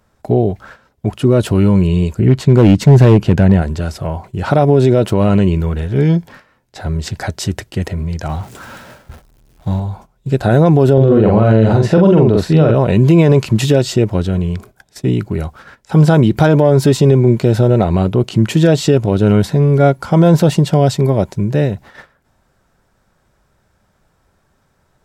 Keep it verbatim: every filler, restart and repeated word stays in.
있고 옥주가 조용히 그 일 층과 이 층 사이 계단에 앉아서 이 할아버지가 좋아하는 이 노래를 잠시 같이 듣게 됩니다. 어, 이게 다양한 버전으로 영화에 한 세 번 정도 쓰여요. 엔딩에는 김추자 씨의 버전이 쓰이고요. 삼삼이팔 번 쓰시는 분께서는 아마도 김추자 씨의 버전을 생각하면서 신청하신 것 같은데